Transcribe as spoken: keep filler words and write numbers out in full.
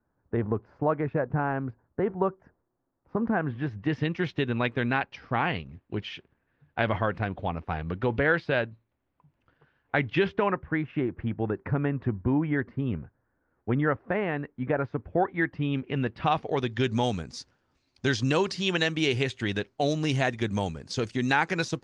They've looked sluggish at times. They've looked sometimes just disinterested and like they're not trying, which I have a hard time quantifying. But Gobert said, I just don't appreciate people that come in to boo your team. When you're a fan, you got to support your team in the tough or the good moments. There's no team in N B A history that only had good moments. So if you're not going to support